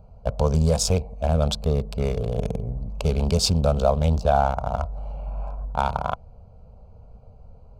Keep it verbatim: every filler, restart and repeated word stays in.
podria ser eh, doncs que, que, que vinguessin doncs, almenys a, a,